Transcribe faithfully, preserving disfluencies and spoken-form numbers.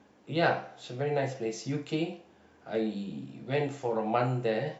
yeah it's a very nice place U K I went for a month there